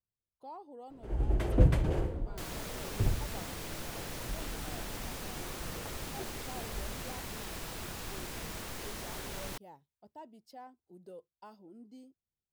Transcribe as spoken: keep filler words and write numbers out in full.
Ka ọ hụrụ ọnọdụ ọ tabichaa ụdọ ahụ ndị